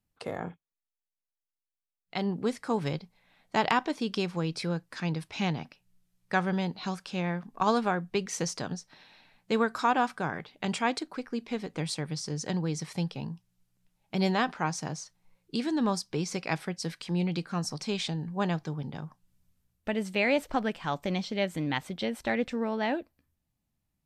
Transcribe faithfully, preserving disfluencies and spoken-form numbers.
care. And with COVID, that apathy gave way to a kind of panic. Government, healthcare, all of our big systems, they were caught off guard and tried to quickly pivot their services and ways of thinking. And in that process, even the most basic efforts of community consultation went out the window. But as various public health initiatives and messages started to roll out,